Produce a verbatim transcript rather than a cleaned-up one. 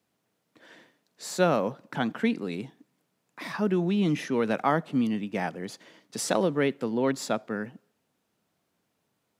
So, concretely, how do we ensure that our community gathers to celebrate the Lord's Supper